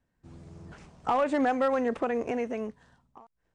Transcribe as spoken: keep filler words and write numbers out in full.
Always remember when you're putting anything